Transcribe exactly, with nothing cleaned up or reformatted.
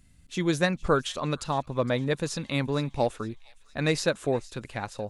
She was then perched on the top of a magnificent ambling palfrey, and they set forth to the castle.